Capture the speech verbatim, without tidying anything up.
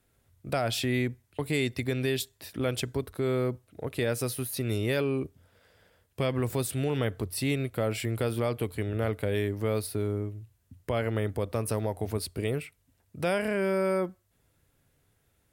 Da, și ok, te gândești la început că ok, asta susține el, probabil a fost mult mai puțin, ca și în cazul altor criminali care vreau să pară mai important acum că au fost prinși. Dar